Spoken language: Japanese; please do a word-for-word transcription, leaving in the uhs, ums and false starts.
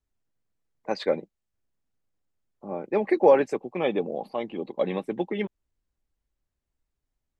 確かに。はい。でも結構あれですよ、国内でもさんキロとかありますよ。僕今、